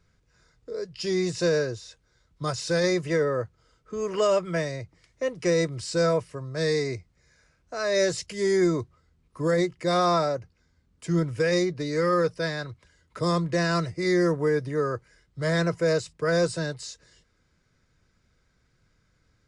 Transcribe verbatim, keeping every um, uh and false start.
Jesus, my Savior, who loved me and gave himself for me, I ask you, great God, to invade the earth and come down here with your manifest presence